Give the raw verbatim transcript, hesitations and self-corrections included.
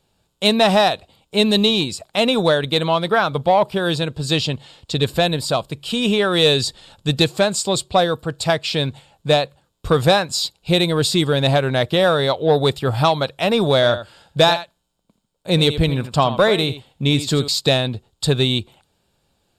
in the head, in the knees, anywhere to get him on the ground. The ball carrier is in a position to defend himself. The key here is the defenseless player protection that prevents hitting a receiver in the head or neck area or with your helmet anywhere. That, in the opinion of Tom Brady, needs to extend to the